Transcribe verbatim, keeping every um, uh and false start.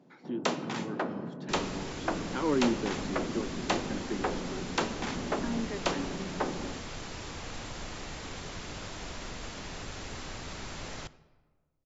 do the power of technology. How are you, Betsy? I feel like this is kind of big numbers. I'm good, Brendan.